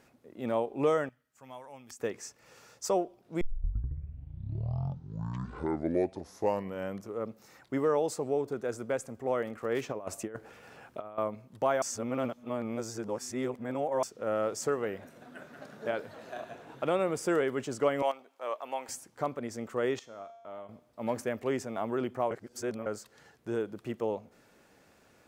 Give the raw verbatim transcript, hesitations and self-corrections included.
you know, learn from our own mistakes. So we have a lot of fun, and um, we were also voted as the best employer in Croatia last year um, by us uh, survey. Yeah. Anonymous survey which is going on uh, amongst companies in Croatia, uh, amongst the employees, and I'm really proud of it because the, the people